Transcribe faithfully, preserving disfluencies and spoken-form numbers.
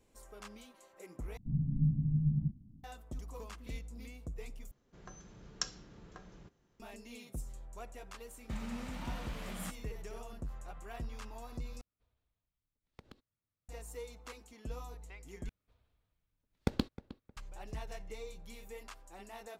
for me and great have to complete me. Thank you for my needs. What a blessing to I see the dawn, a brand new morning. I say thank you, Lord. Thank you. Another day given, another